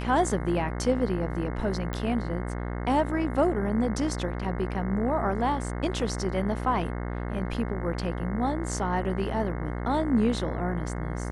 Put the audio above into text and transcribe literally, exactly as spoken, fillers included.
Because of the activity of the opposing candidates, every voter in the district had become more or less interested in the fight, and people were taking one side or the other with unusual earnestness.